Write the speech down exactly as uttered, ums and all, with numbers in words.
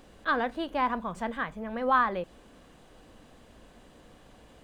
อ้าวแล้วที่แกทำของฉันหายฉันยังไม่ว่าเลย